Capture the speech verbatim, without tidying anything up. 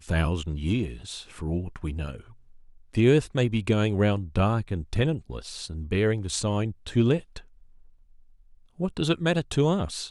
thousand years, for aught we know. The earth may be going round dark and tenantless and bearing the sign "To Let." What does it matter to us?